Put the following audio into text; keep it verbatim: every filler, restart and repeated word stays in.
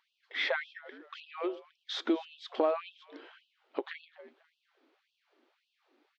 Shelter closed, schools closed. Okay.